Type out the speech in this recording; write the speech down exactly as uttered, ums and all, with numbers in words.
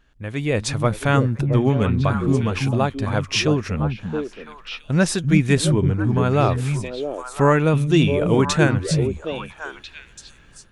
Never yet have I found the woman by whom I should like to have children, unless it be this woman whom I love, for I love thee, O Eternity.